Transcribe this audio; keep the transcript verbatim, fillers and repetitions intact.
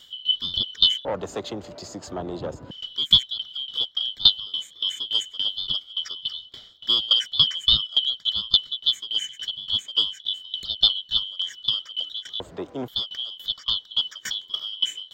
or the Section fifty-six managers. Of the